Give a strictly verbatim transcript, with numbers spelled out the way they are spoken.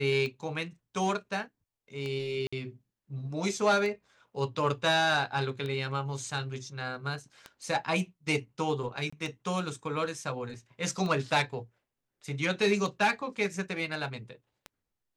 te comen torta eh, muy suave o torta a lo que le llamamos sándwich nada más. O sea, hay de todo, hay de todos los colores, sabores. Es como el taco. Si yo te digo taco, ¿qué se te viene a la mente?